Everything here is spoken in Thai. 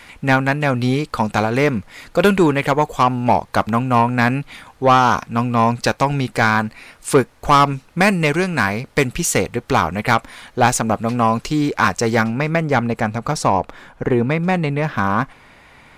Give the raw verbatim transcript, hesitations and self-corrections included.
แนวนั้นแนวนี้ของแต่ละเล่มก็ต้องดูนะครับว่าความเหมาะกับน้องๆนั้นว่าน้องๆจะต้องมีการฝึกความแม่นในเรื่องไหนเป็นพิเศษหรือเปล่านะครับและสำหรับน้องๆที่อาจจะยังไม่แม่นยำในการทำข้อสอบหรือไม่แม่นในเนื้อหา